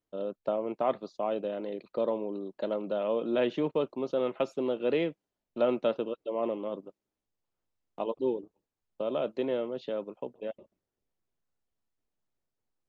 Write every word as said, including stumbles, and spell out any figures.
انت انت عارف الصعايدة يعني الكرم والكلام ده، أو اللي هيشوفك مثلا حس انك غريب، لا انت هتتغدى معانا النهارده على طول. فلا الدنيا ماشية بالحب يعني.